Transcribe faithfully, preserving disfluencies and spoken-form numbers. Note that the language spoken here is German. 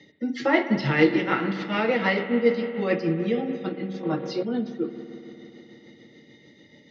Im zweiten Teil Ihrer Anfrage halten wir die Koordinierung von Informationen für